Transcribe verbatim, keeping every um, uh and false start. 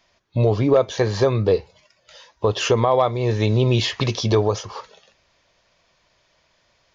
Mówiła przez zęby, bo trzymała między nimi szpilki do włosów.